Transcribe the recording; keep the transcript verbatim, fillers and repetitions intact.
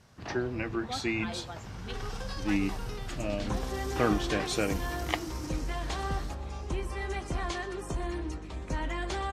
Never exceeds the um, thermostat setting.